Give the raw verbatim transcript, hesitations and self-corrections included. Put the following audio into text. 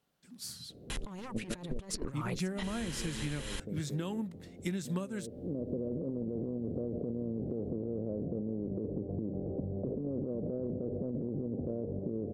Oh, I hope you've had a pleasant ride. Even Jeremiah says, you know, he was known in his mother's...